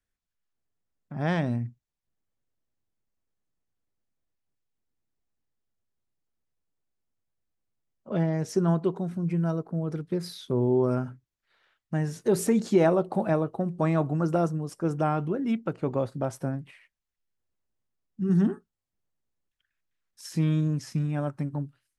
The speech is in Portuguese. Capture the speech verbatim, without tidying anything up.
É, é, senão eu tô confundindo ela com outra pessoa. Mas eu sei que ela, co- ela compõe algumas das músicas da Dua Lipa, que eu gosto bastante. Uhum. Sim, sim, ela tem.